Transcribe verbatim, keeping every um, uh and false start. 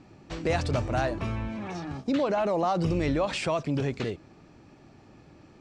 perto da praia e morar ao lado do melhor shopping do Recreio.